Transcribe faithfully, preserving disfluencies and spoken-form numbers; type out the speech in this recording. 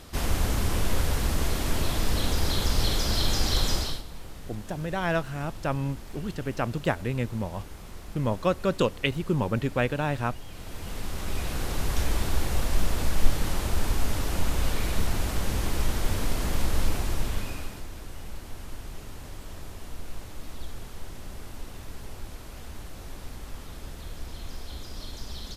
ผมจำไม่ได้แล้วครับจำอุ้ยจะไปจำทุกอย่างได้ไงคุณหมอคุณหมอก็ก็จดไอ้ที่คุณหมอบันทึกไว้ก็ได้ครับ